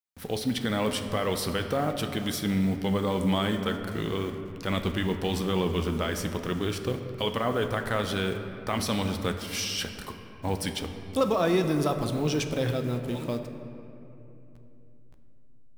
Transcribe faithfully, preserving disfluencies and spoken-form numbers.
v osmičke najlepších párov sveta, čo keby si mu povedal v maji, tak ťa na to pivo pozve, lebo že daj si, potrebuješ to. Ale pravda je taká, že tam sa môže stať všetko, hocičo. Lebo aj jeden zápas môžeš prehrať napríklad.